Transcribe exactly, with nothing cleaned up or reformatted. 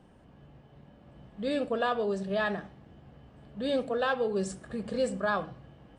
doing collab with Rihanna, doing collab with Chris Brown.